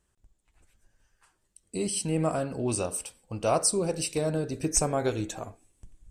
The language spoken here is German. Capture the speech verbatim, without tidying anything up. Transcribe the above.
Ich nehme einen O-Saft und dazu hätte ich gerne die Pizza Margherita.